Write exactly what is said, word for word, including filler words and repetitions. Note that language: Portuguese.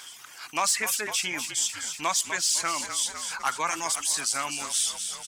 Nós refletimos, nós pensamos, agora nós precisamos